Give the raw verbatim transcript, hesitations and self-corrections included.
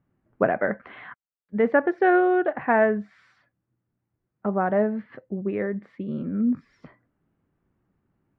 whatever. This episode has a lot of weird scenes.